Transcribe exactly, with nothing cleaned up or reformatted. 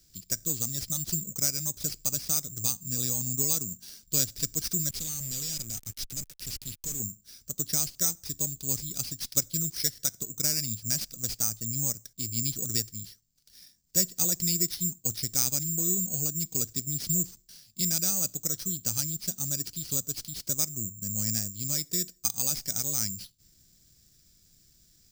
Dík takto zaměstnancům ukradeno přes padesát dva milionů dolarů. To je v přepočtu necelá miliarda a čtvrt českých korun. Tato částka přitom tvoří asi čtvrtinu všech takto ukradených mezd ve státě New York i v jiných odvětvích. Teď ale k největším očekávaným bojům ohledně kolektivních smluv. I nadále pokračují tahanice amerických leteckých stevardů, mimo jiné v United a Alaska Airlines.